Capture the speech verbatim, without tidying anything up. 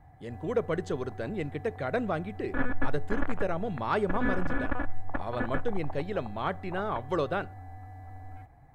என் கூட படிச்ச ஒருத்தன் என்கிட்ட கடன் வாங்கிட்டு அதை திருப்பி தராம மாயமா மறைஞ்சிட்டான். அவன் மட்டும் என் கையில மாட்டினா அவ்வளவுதான்.